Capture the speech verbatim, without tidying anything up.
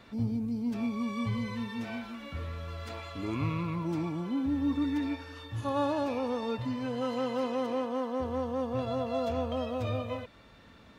이미 눈물을 하랴